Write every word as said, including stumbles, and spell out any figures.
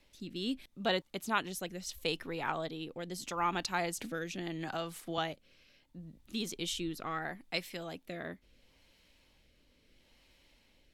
T V, but it, it's not just like this fake reality or this dramatized version of what these issues are. I feel like they're